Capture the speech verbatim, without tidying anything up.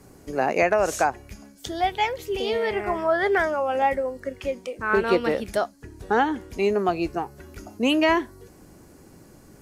இடம் இருக்கா? சில டைம்ஸ் லீவ் இருக்கும்போது நாங்க விளையாடுவோம் கிரிக்கெட். நானும் மகிதோ. ஆ நீனும் மகிதோ. நீங்க?